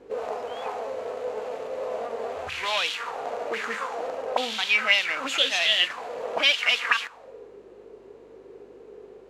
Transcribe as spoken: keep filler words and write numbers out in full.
Roy, can you hear me? I'm so scared. Pick a cap.